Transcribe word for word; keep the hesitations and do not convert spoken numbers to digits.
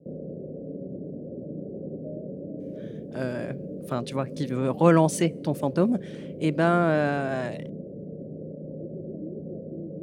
Heu, enfin, tu vois, qui veut relancer ton fantôme et ben, heu